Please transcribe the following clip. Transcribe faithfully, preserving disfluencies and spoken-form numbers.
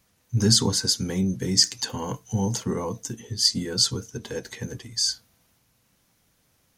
This was his main bass guitar all throughout his years with the Dead Kennedys.